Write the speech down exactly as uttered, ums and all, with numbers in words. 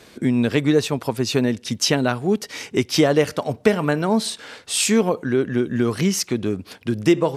Une régulation professionnelle qui tient la route et qui alerte en permanence sur le, le, le risque de, de débordement